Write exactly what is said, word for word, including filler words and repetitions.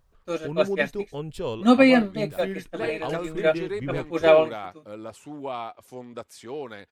অনুমোদিত অঞ্চল la sua fondazione